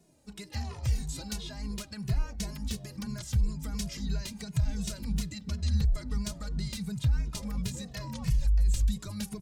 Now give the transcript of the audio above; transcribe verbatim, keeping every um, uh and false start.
Get out, sun a shine, but them dark and chip it. Man a swing from tree like a thousand with it, but the lip I bring up, but they even try come and visit. I speak on me for